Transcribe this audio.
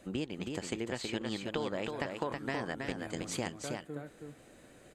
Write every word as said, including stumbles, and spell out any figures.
También en esta celebración y en toda esta jornada penitencial